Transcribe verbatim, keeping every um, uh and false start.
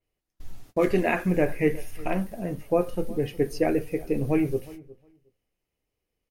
Heute Nachmittag hält Frank einen Vortrag über Spezialeffekte in Hollywood.